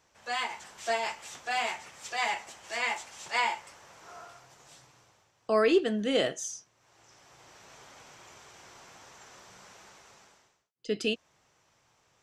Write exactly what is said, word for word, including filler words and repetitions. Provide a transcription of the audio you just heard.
Back, back, back, back, back, back. Or even this. To teach